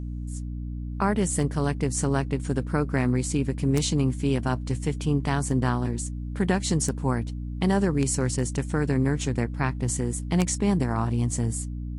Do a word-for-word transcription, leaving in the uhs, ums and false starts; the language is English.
Artists and collectives selected for the program receive a commissioning fee of up to fifteen thousand dollars, production support, and other resources to further nurture their practices and expand their audiences.